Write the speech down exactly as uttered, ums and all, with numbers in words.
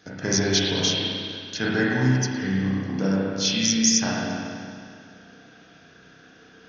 پزشک باشید که بگویید پنهان بودن چیزی سخت